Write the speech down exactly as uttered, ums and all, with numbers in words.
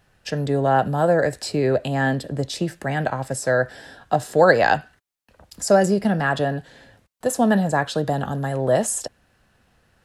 doula, mother of two, and the chief brand officer of Foria. So as you can imagine, this woman has actually been on my list